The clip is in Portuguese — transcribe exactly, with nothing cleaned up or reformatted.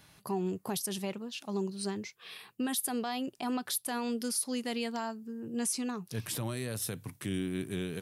com, com estas verbas ao longo dos anos, mas também é uma questão de solidariedade nacional. A questão é essa, é porque